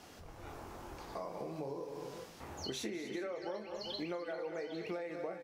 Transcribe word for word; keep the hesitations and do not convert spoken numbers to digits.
Oh, I'm up. Well, shit, get up, bro. You know we gotta go make these plays, boy.